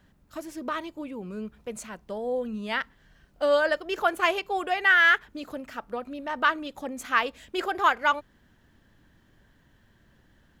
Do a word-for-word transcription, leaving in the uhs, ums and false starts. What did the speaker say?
เขาจะซื้อบ้านให้กูอยู่มึงเป็นชาโต้เงี้ยเออแล้วก็มีคนใช้ให้กูด้วยนะมีคนขับรถมีแม่บ้านมีคนใช้มีคนถอดรอง